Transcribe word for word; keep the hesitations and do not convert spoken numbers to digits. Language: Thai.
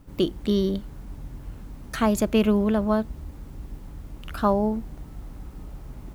ติดีใครจะไปรู้ล่ะว่าเขา